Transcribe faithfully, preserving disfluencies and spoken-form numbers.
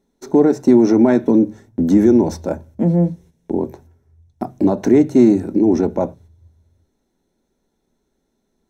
скорости выжимает он девяносто. Угу. Вот. На третьей, ну, уже по